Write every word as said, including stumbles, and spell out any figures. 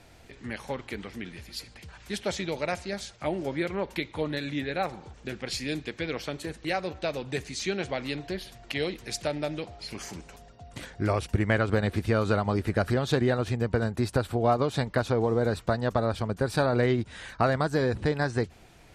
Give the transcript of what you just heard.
mejor que en dos mil diecisiete. Y esto ha sido gracias a un gobierno que, con el liderazgo del presidente Pedro Sánchez, ya ha adoptado decisiones valientes que hoy están dando sus frutos. Los primeros beneficiados de la modificación serían los independentistas fugados en caso de volver a España para someterse a la ley, además de decenas de